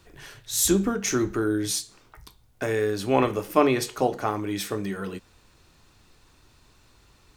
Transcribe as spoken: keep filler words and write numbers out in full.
Super Troopers is one of the funniest cult comedies from the early